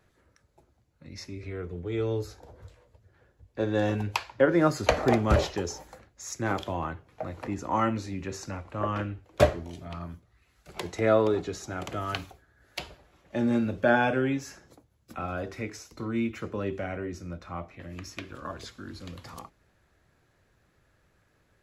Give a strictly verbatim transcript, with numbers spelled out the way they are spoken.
You see here the wheels. And then everything else is pretty much just snap on. Like these arms, you just snapped on. Um, the tail, it just snapped on. And then the batteries, uh, it takes three triple A batteries in the top here. And you see there are screws in the top.